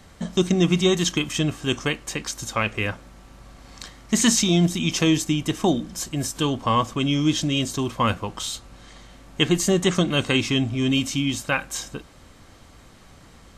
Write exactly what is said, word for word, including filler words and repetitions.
Look in the video description for the correct text to type here. This assumes that you chose the default install path when you originally installed Firefox. If it's in a different location, you will need to use that